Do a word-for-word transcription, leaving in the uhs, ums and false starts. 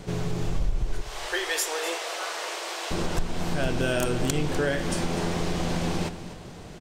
previously had uh, the incorrect